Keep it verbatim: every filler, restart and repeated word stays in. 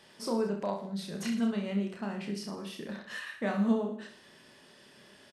所谓的暴风雪，在他们眼里看来是小雪，然后